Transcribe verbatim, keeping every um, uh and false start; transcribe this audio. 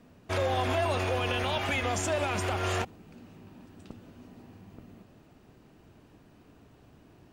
Tuo on melkoinen apina selästä.